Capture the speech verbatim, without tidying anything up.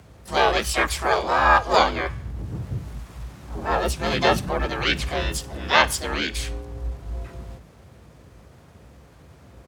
Well, it sucks for a lot longer. Wow, this really does border the reach, because that's the reach.